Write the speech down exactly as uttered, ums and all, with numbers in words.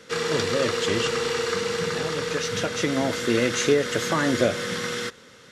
Oh, there it is. Now we're just touching off the edge here to find the